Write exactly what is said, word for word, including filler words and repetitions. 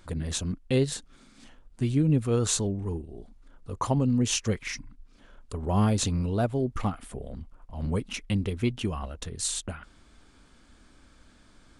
organism is the universal rule, the common restriction, the rising level platform on which individualities stand.